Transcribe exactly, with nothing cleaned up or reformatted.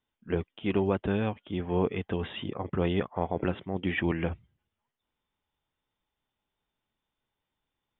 Le kilowattheure qui vaut est aussi employé en remplacement du joule.